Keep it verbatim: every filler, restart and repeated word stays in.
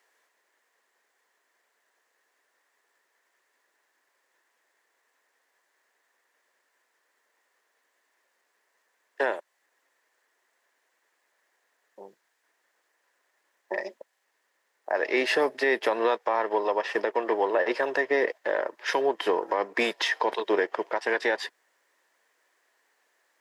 Yeah. হুম, হ্যাঁ। আর এইসব যে চন্দ্রনাথ পাহাড় বললা বা সীতাকুণ্ড বললা, এখান থেকে আহ, সমুদ্র বা বিচ কত দূরে? খুব কাছাকাছি আছে?